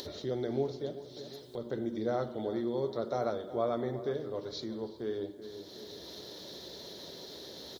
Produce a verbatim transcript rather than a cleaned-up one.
región de Murcia, pues permitirá, como digo, tratar adecuadamente los residuos que